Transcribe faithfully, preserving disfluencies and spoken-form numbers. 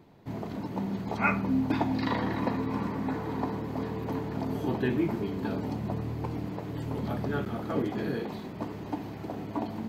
ხოდები გვინდა. მაგიდან ახავიდეთ.